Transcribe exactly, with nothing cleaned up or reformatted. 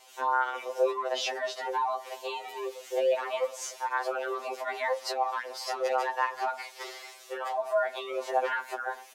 Um, the sugars develop in the onions, as what I'm looking for here, so I'm still gonna let that cook, you know, over into the math for